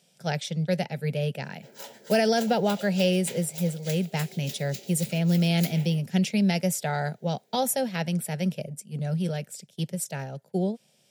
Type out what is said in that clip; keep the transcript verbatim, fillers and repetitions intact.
collection for the everyday guy. What I love about Walker Hayes is his laid-back nature. He's a family man, and being a country megastar while also having seven kids, you know he likes to keep his style cool